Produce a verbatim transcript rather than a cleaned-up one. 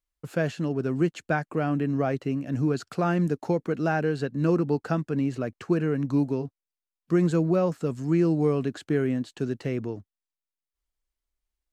professional with a rich background in writing and who has climbed the corporate ladders at notable companies like Twitter and Google, brings a wealth of real-world experience to the table.